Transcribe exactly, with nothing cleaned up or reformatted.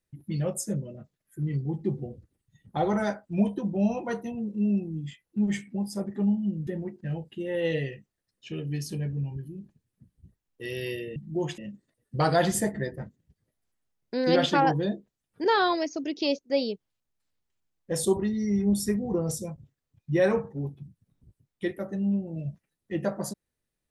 Final de semana. Filme muito bom. Agora, muito bom, vai ter um- uns, uns pontos, sabe, que eu não tenho muito não, que é... Deixa eu ver se eu lembro o nome, viu? Gostei. Bagagem Secreta. Hum, Tu já ele chegou fala. a ver? Não, é sobre o que esse daí? É sobre um segurança de aeroporto. Que ele tá tendo um... Ele tá passando